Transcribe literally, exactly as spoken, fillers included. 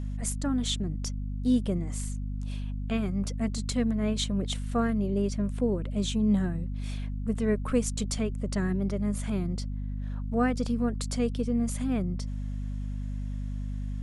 astonishment, eagerness, and a determination which finally led him forward, as you know, with the request to take the diamond in his hand. Why did he want to take it in his hand?